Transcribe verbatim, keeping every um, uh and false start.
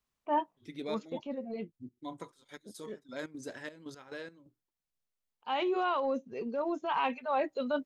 تيجي بقى ماما، وافتكر ان مامتك تصحيك الصبح تبقى قايم زهقان وزعلان و... ايوه، والجو ساقع كده وعايز تفضل